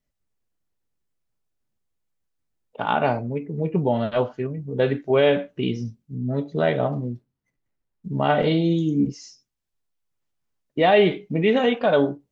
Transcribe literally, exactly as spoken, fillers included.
Cara, muito, muito bom, né? O filme, o Deadpool é peso, muito legal mesmo. Mas, e aí, me diz aí, cara,